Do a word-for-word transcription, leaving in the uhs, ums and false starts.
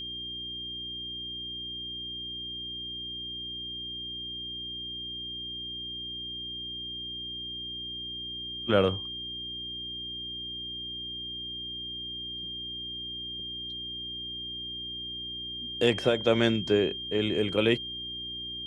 Claro. Exactamente. El, el colegio